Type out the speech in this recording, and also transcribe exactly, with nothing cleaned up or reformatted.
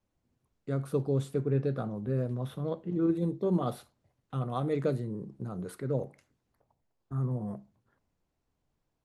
約束をしてくれてたので、まあ、その友人と、まあ、あのアメリカ人なんですけど、あの